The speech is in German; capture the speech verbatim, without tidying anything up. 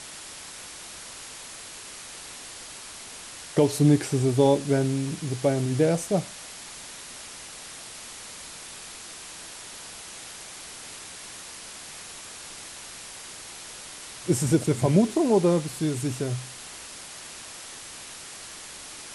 Glaubst du, nächste Saison werden, wird Bayern wieder Erster? Ist es jetzt eine Vermutung oder bist du dir sicher?